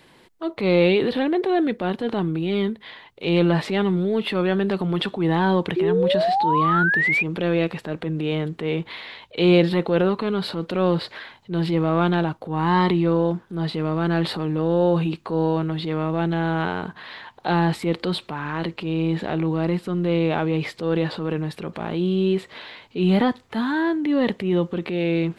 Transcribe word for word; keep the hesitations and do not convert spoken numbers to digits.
Ok, realmente de mi parte también eh, lo hacían mucho, obviamente con mucho cuidado, porque eran muchos estudiantes y siempre había que estar pendiente. Eh, recuerdo que nosotros nos llevaban al acuario, nos llevaban al zoológico, nos llevaban a, a ciertos parques, a lugares donde había historias sobre nuestro país y era tan divertido porque